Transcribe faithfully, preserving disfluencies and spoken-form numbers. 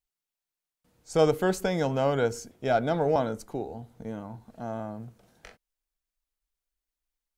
So the first thing you'll notice, yeah, number one, it's cool, you know. Um,